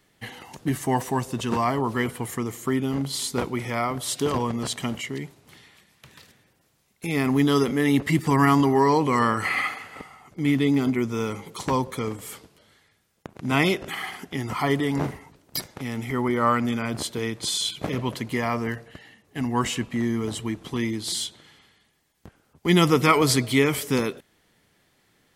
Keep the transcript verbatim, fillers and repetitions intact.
before fourth of July. We're grateful for the freedoms that we have still in this country. And we know that many people around the world are meeting under the cloak of night and hiding. And here we are in the United States, able to gather and worship you as we please. We know that that was a gift that